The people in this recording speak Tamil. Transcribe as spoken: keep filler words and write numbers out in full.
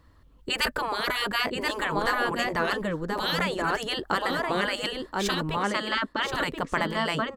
இதற்கு மாறாக நீங்கள் உதவ முடிந்தால் வார இறுதியில் அல்லது மாலையில் ஷாப்பிங் செல்ல பரிந்துரைக்கப்படவில்லை.